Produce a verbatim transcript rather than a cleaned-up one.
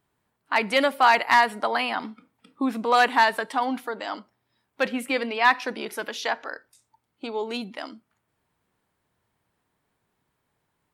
identified as the lamb whose blood has atoned for them, but he's given the attributes of a shepherd. He will lead them.